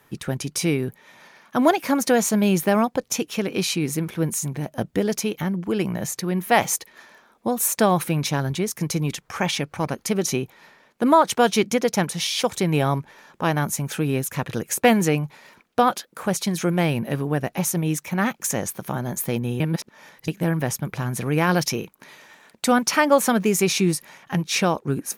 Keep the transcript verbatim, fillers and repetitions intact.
twenty-two. And when it comes to S M Es, there are particular issues influencing their ability and willingness to invest. While staffing challenges continue to pressure productivity, the March budget did attempt a shot in the arm by announcing three years capital expensing, but questions remain over whether S M Es can access the finance they need to make their investment plans a reality. To untangle some of these issues and chart routes